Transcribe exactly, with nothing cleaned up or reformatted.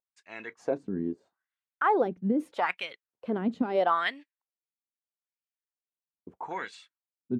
and accessories. I like this jacket. Can I try it on? Of course. The